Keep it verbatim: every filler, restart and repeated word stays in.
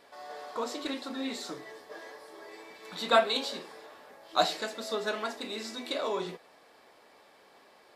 Qual o sentido de tudo isso? Antigamente, acho que as pessoas eram mais felizes do que é hoje.